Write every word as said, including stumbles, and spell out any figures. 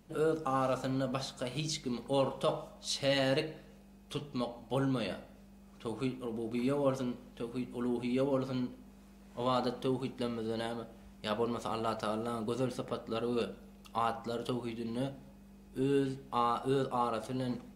öz arasynda başga hiç kim ortak şerik tutmak bolmaýar. Tawhid rububiyye bolsun, tawhid uluhiyye bolsun, ibadet tawhidlenmeden näme? Ya bolmasa Allah Taala gözel sıfatlary we atlary tawhidini öz öz arasynyň